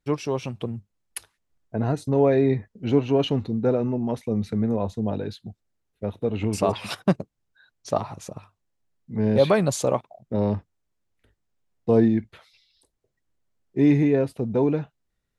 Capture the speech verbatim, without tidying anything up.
جورج واشنطن. انا حاسس ان هو ايه جورج واشنطن ده لانهم اصلا مسمين العاصمه على اسمه، فاختار جورج واشنطن. صح. صح صح. هي ماشي. باينة الصراحة. اه طيب، ايه هي يا اسطى الدوله